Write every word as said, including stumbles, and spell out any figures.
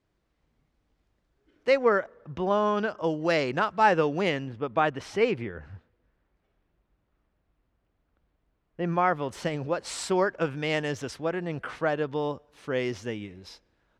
They were blown away, not by the winds, but by the Savior. They marveled, saying, "What sort of man is this?" What an incredible phrase they use.